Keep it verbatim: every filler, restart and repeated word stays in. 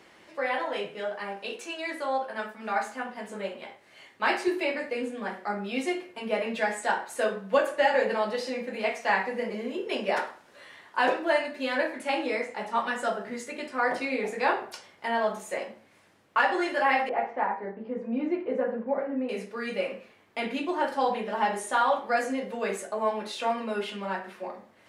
Brianna Layfield. I'm eighteen years old and I'm from Norristown, Pennsylvania. My two favorite things in life are music and getting dressed up. So what's better than auditioning for the X Factor than in an evening gown? I've been playing the piano for ten years. I taught myself acoustic guitar two years ago, and I love to sing. I believe that I have the X Factor because music is as important to me as breathing, and people have told me that I have a solid, resonant voice along with strong emotion when I perform.